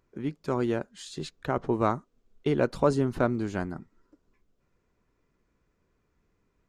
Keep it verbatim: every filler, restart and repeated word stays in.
Victoria Shishkapova est la troisième femme de Jana.